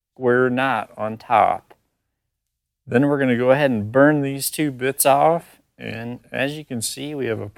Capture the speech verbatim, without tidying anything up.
square knot on top. Then we're going to go ahead and burn these two bits off, and as you can see, we have a